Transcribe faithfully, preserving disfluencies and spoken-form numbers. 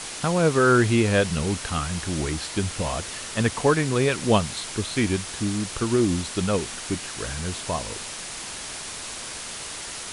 However, he had no time to waste in thought, and accordingly at once proceeded to peruse the note, which ran as follows.